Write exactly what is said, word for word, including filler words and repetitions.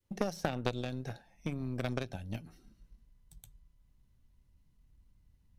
a Sunderland, in Gran Bretagna.